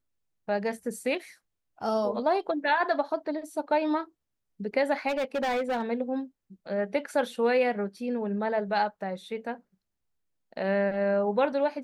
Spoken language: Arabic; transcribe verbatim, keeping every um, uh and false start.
في اجازة الصيف. اه. والله كنت قاعدة بحط لسه قايمة بكذا حاجة كده عايزة اعملهم، آه، تكسر شوية الروتين والملل بقى بتاع الشتاء. آه، وبرضه الواحد